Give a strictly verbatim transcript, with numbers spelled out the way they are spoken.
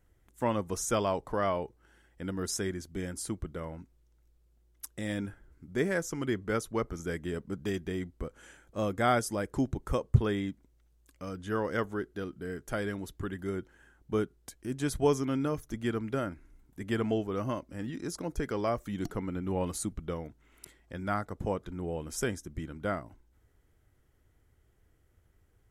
front of a sellout crowd in the Mercedes-Benz Superdome. And they had some of their best weapons that year, but they, they, but uh, guys like Cooper Kupp played, uh, Gerald Everett, their, their tight end, was pretty good, but it just wasn't enough to get them done, to get them over the hump. And you, it's going to take a lot for you to come in the New Orleans Superdome and knock apart the New Orleans Saints to beat them down.